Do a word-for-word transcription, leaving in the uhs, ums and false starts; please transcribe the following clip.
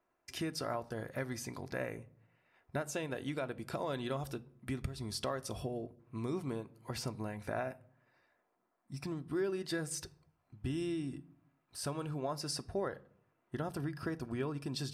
Kids are out there every single day. Not saying that you got to be Cohen. You don't have to be the person who starts a whole movement or something like that. You can really just be someone who wants to support. You don't have to recreate the wheel. You can just